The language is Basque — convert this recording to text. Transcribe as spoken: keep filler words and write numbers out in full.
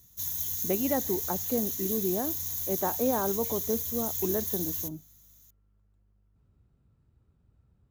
Begiratu azken irudia eta ea alboko testua ulertzen duzun.